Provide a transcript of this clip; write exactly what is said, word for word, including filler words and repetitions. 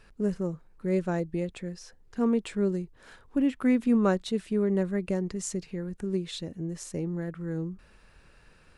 Little, grave-eyed Beatrice, tell me truly, would it grieve you much if you were never again to sit here with Alicia in this same red room?